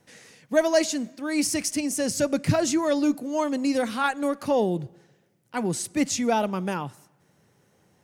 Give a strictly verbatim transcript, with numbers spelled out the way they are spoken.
Revelation three sixteen says, so because you are lukewarm and neither hot nor cold, I will spit you out of my mouth.